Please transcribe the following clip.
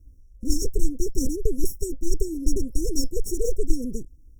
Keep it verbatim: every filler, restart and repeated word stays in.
రాత్రంతా కరెంటు వస్తూ పోతూ ఉండడంతో నాకు చిరాకుగా ఉంది.